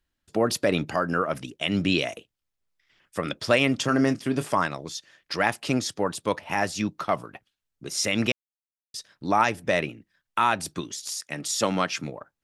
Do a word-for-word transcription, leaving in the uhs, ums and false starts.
sports betting partner of the N B A. From the play-in tournament through the finals, DraftKings Sportsbook has you covered with same-game, live betting, odds boosts, and so much more.